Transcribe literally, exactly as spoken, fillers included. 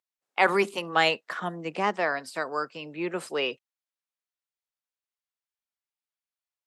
everything might come together and start working beautifully.